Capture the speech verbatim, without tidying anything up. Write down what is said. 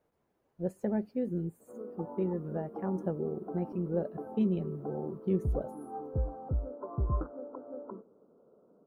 The Syracusans completed their counter-wall, making the Athenian wall useless.